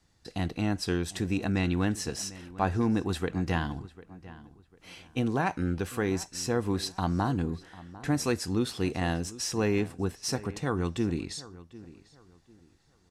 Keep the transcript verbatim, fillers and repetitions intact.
and answers to the amanuensis, by whom it was written down. In Latin, the phrase servus a manu translates loosely as slave with secretarial duties.